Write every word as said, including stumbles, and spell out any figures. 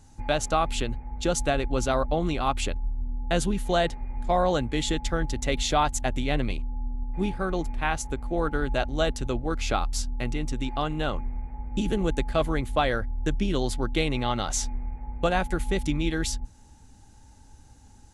best option, just that it was our only option. As we fled, Carl and Bisha turned to take shots at the enemy. We hurtled past the corridor that led to the workshops and into the unknown. Even with the covering fire, the beetles were gaining on us. But after fifty meters,